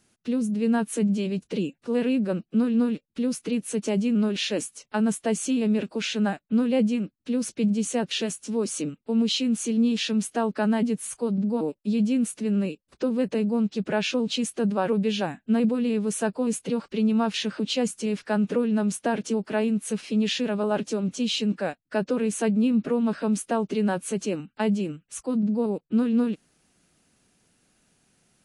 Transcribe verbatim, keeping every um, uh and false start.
плюс двенадцать девять три, Клэриган, ноль ноль, плюс тридцать один ноль шесть, Анастасия Меркушина, ноль один, плюс пятьдесят шесть восемь. У мужчин сильнейшим стал канадец Скотт Гоу, единственный, кто в этой гонке прошел чисто два рубежа. Наиболее высоко из трех принимавших участие в контрольном старте украинцев финишировал Артем Тищенко, который с одним промахом стал тринадцатым. один. Скотт Гоу, ноль ноль.